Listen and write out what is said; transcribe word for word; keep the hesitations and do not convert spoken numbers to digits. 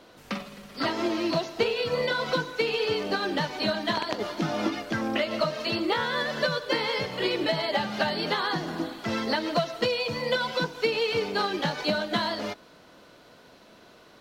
Langostino cocido nacional, precocinado de primera calidad. Langostino cocido nacional.